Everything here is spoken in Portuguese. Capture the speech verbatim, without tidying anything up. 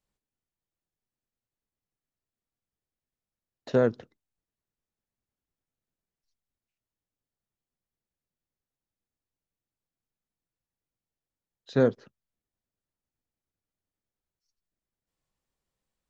Certo. Certo.